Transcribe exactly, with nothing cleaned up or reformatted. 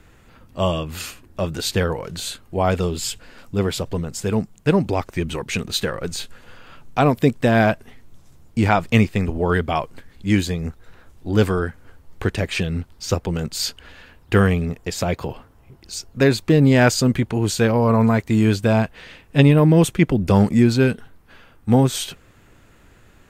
of of the steroids, why those liver supplements, they don't they don't block the absorption of the steroids. I don't think that you have anything to worry about using liver protection supplements during a cycle. There's been, yeah, some people who say, oh, I don't like to use that. And, you know, most people don't use it. Most